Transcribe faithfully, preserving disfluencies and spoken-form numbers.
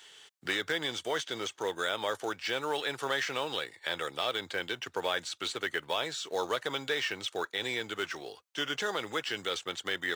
The opinions voiced in this program are for general information only and are not intended to provide specific advice or recommendations for any individual. To determine which investments may be